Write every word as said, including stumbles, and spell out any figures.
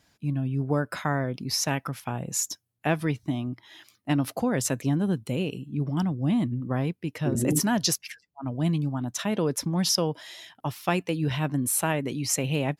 you know, you work hard, you sacrificed everything. And of course, at the end of the day, you want to win, right? Because mm-hmm. it's not just because you want to win and you want a title. It's more so a fight that you have inside that you say, hey, I've